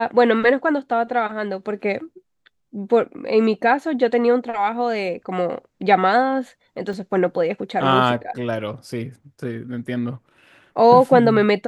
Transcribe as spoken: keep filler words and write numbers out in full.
bueno, menos cuando estaba trabajando, porque por- en mi caso yo tenía un trabajo de como llamadas, entonces pues no podía escuchar Ah, música. claro, sí, sí, entiendo. O cuando me meto